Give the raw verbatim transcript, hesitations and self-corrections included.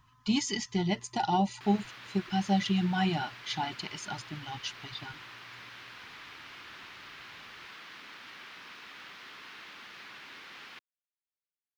Dies ist der letzte Aufruf für Passagier Meier, schallte es aus dem Lautsprecher.